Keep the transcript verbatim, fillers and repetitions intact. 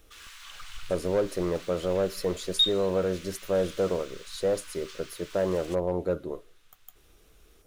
Позвольте мне пожелать всем счастливого Рождества и здоровья, счастья и процветания в новом году.